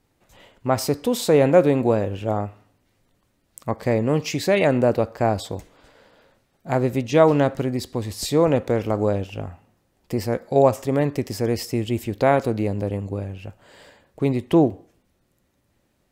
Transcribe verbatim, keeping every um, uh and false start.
Ma se tu sei andato in guerra, ok, non ci sei andato a caso, avevi già una predisposizione per la guerra, ti o altrimenti ti saresti rifiutato di andare in guerra. Quindi tu